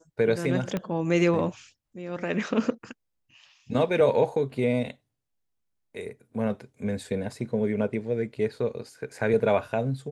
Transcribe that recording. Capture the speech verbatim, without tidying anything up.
pero Lo sí más. nuestro es como medio, Sí. medio raro. No, pero ojo que, eh, bueno, te- mencioné así como de una tipo de que eso se, se había trabajado en su